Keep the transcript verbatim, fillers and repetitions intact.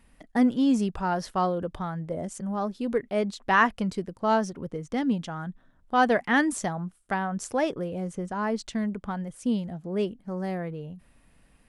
An uneasy pause followed upon this, and while Hubert edged back into the closet with his demijohn, Father Anselm frowned slightly as his eyes turned upon the scene of late hilarity.